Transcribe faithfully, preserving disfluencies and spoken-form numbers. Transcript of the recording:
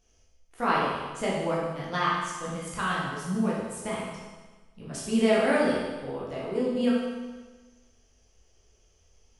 "Friday," said Wharton at last, when his time was more than spent. "You must be there early, or there will be a